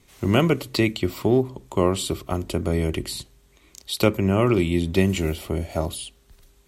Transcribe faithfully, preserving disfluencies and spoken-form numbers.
Remember to take your full course of antibiotics. Stopping early is dangerous for your health.